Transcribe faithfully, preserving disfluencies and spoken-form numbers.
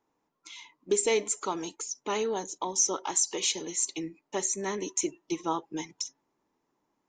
Besides comics, Pye was also a specialist in personality development.